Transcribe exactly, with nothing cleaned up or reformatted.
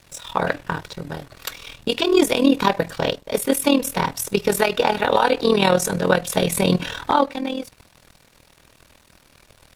It's hard after, but you can use any type of clay. It's the same steps, because I get a lot of emails on the website saying, oh, can I use